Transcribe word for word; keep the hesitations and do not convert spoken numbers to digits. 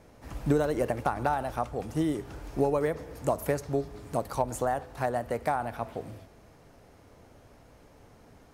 ดูรายละเอียดต่างๆได้นะครับผมที่ ดับเบิลยู ดับเบิลยู ดับเบิลยู ดอท เฟซบุ๊ก ดอท คอม สแลช ไทยแลนด์ เตก้า นะครับผม